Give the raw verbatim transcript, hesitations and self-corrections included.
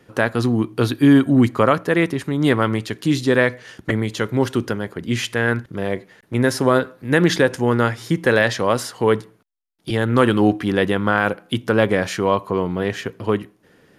az, új, az ő új karakterét, és még nyilván még csak kisgyerek, meg még csak most tudta meg, hogy Isten, meg minden, szóval nem is lett volna hiteles az, hogy ilyen nagyon ó pé legyen már itt a legelső alkalommal, és hogy